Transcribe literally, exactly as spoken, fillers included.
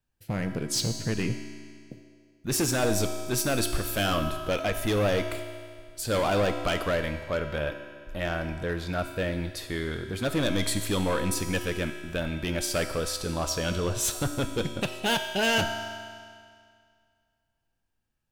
Fine, but it's so pretty. This is not as a, this is not as profound, but I feel like, so I like bike riding quite a bit, and there's nothing to there's nothing that makes you feel more insignificant than being a cyclist in Los Angeles.